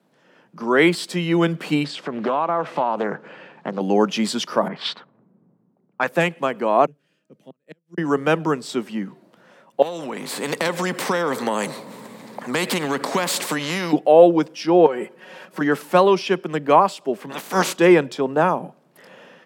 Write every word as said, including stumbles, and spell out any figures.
Grace to you and peace from God our Father and the Lord Jesus Christ. I thank my God upon every remembrance of you, always in every prayer of mine, making request for you all with joy, for your fellowship in the gospel from the first day until now,